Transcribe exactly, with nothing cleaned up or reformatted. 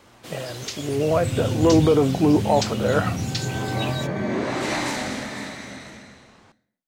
And wipe that little bit of glue off of there.